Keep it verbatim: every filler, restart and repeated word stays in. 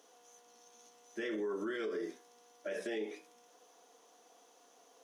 they were really, I think,